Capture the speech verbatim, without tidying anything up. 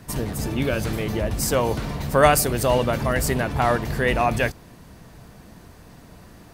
that you guys have made yet. So for us, it was all about harnessing that power to create objects